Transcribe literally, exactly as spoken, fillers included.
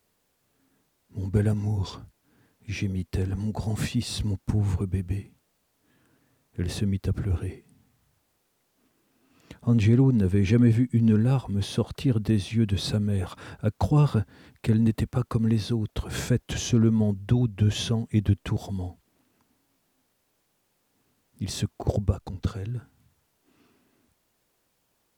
Mon bel amour, gémit-elle, mon grand fils, mon pauvre bébé. Elle se mit à pleurer. Angelo n'avait jamais vu une larme sortir des yeux de sa mère, à croire qu'elle n'était pas comme les autres, faite seulement d'eau, de sang et de tourments. Il se courba contre elle.